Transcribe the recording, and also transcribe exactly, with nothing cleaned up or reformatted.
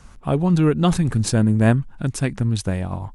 I wonder at nothing concerning them, and take them as they are.